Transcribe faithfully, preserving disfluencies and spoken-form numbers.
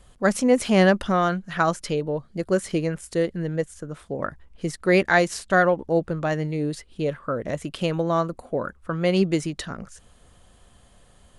Resting his hand upon the house table, Nicholas Higgins stood in the midst of the floor, his great eyes startled open by the news he had heard as he came along the court from many busy tongues.